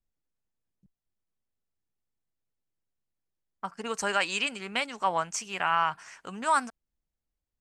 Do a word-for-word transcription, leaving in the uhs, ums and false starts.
아, 그리고 저희가 일 인 일 메뉴가 원칙이라 음료 한